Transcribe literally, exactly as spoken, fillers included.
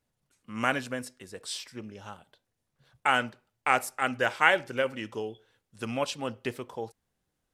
management is extremely hard. And at and the higher the level you go, the much more difficult